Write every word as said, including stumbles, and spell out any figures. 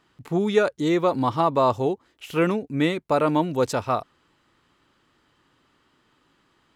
ಭೂಯ ಏವ ಮಹಾಬಾಹೋ ಶೃಣು ಮೇ ಪರಮಂ ವಚಃ।